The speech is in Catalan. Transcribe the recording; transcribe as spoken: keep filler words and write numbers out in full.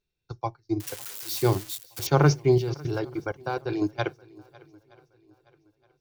de poques interpretacions, això restringeix la llibertat de l'intèrpret.